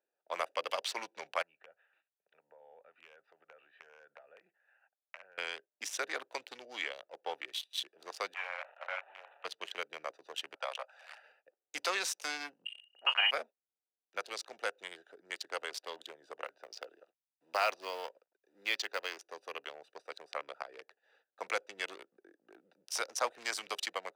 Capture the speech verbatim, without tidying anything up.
Ona wpada w absolutną panikę, bo wie, co wydarzy się dalej. I serial kontynuuje opowieść, w zasadzie reagując bezpośrednio na to, co się wydarza. I to jest ciekawe, natomiast kompletnie nieciekawe jest to, gdzie oni zabrali ten serial. Bardzo nieciekawe jest to, co robią z postacią Salmy Hayek. Kompletnie nie, całkiem niezłym dowcipem